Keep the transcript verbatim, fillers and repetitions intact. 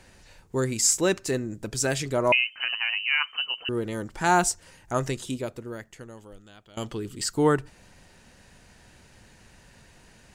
where he slipped and the possession got all through an errant pass. I don't think he got the direct turnover on that, but I don't believe we scored.